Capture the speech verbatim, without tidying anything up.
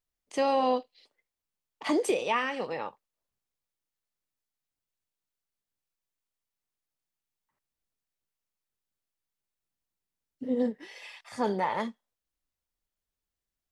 就很解压，有没有？很难。